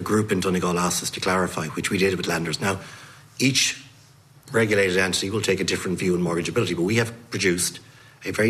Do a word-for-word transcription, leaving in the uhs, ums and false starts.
The group in Donegal asked us to clarify, which we did with lenders. Now, each regulated entity will take a different view on mortgageability, but we have produced a very